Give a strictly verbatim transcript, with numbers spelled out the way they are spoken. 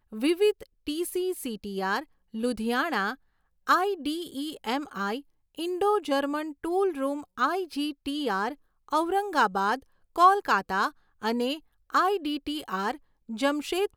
વિવિધ ટીસીસીટીઆર, Ludhiana, આઈડીઈએમઆઈ, Indo German tool room આઈજીટીઆર, Aurangabad, Kolkata અને આઈડીટીઆર, જમશેદ